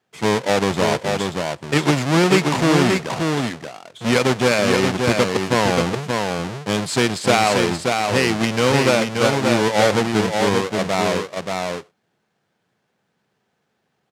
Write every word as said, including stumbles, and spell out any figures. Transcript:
for all those authors. All those authors. It was really it was cool, really cool, you guys. The other day, the other day pick up the phone, up the phone and say to Sally, say, Sally "Hey, we know hey, that, we, know that, that we were all hoping for about about